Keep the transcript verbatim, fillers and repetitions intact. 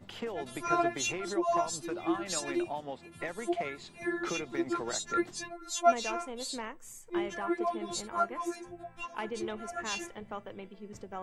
killed because of behavioral problems that I know in almost every case could have been corrected. My dog's name is Max. I adopted him in August. I didn't know his past and felt that maybe he was developing